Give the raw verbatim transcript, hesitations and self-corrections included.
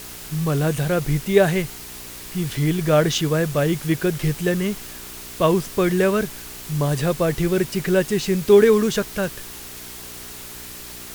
मला जरा भीती आहे की व्हील गार्डशिवाय बाईक विकत घेतल्याने पाऊस पडल्यावर माझ्या पाठीवर चिखलाचे शिंतोडे उडू शकतात.